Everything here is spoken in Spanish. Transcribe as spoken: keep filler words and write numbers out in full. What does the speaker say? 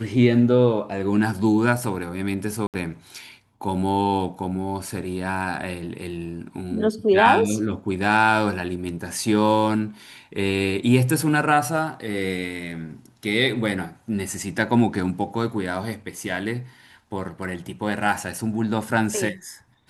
surgiendo algunas dudas sobre, obviamente, sobre cómo, cómo sería el, el- un Los cuidado, cuidados. los cuidados, la alimentación. Eh, y esta es una raza eh, que, bueno, necesita como que un poco de cuidados especiales por, por el tipo de raza. Es un bulldog Sí. francés.